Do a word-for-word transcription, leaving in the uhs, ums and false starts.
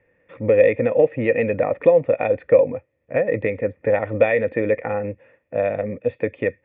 berekenen of hier inderdaad klanten uitkomen. Hè? Ik denk het draagt bij natuurlijk aan um, een stukje